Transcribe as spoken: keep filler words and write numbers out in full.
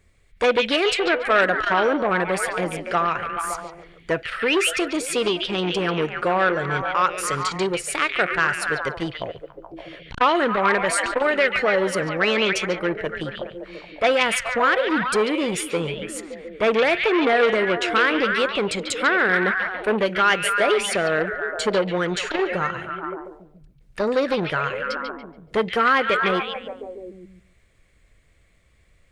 They began to refer to Paul and Barnabas as gods. The priest of the city came down with garland and oxen to do a sacrifice with the people. Paul and Barnabas tore their clothes and ran into the group of people. They asked, "Why do you do these things?" They let them know they were trying to get them to turn from the gods they served to the one true God, the living God, the God that made